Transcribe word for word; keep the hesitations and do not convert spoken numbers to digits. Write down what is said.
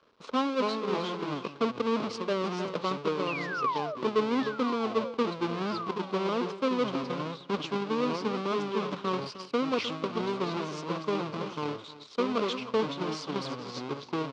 Power solutions accompany the space of archaeologists, and the need for marble footings with a delightful little touch which reveals in the master of the house so much forgetfulness of goodness, so much courteous wistfulness of goodness.